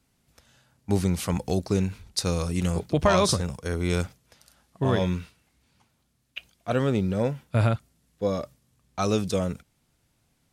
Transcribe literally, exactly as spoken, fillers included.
moving from Oakland to, you know, the Boston area. Where um, I don't really know, uh-huh. but I lived on